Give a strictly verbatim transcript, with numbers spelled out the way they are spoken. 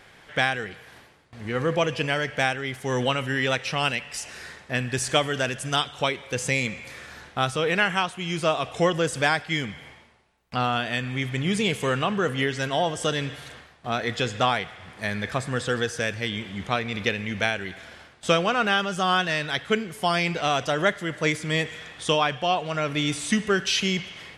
battery. Have you ever bought a generic battery for one of your electronics and discovered that it's not quite the same? Uh, so in our house, we use a, a cordless vacuum, uh, and we've been using it for a number of years, and all of a sudden, uh, it just died. And the customer service said, hey, you, you probably need to get a new battery. So I went on Amazon, and I couldn't find a direct replacement, so I bought one of these super cheap